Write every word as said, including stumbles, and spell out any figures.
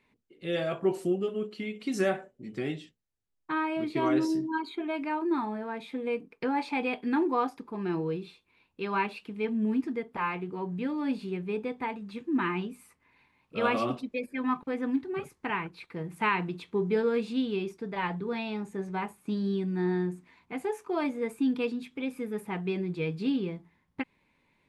é, aprofunda no que quiser, entende? Ah, eu No que já mais se... não acho legal, não. Eu acho le... eu acharia, não gosto como é hoje. Eu acho que vê muito detalhe, igual biologia, vê detalhe demais. Eu acho que Aham. devia ser uma coisa muito mais prática, sabe? Tipo, biologia, estudar doenças, vacinas, essas coisas assim que a gente precisa saber no dia a dia.